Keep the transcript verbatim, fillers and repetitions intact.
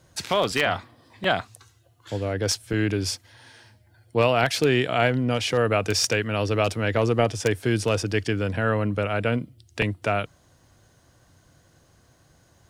Suppose, yeah. Yeah. Although I guess food is... Well, actually, I'm not sure about this statement I was about to make. I was about to say food's less addictive than heroin, but I don't think that...